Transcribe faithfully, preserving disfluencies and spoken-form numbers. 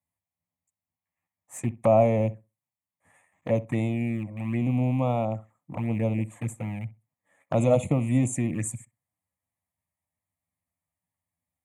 Se pá, é, é, tem no mínimo uma, uma mulher ali que fez também. Mas eu acho que eu vi esse, esse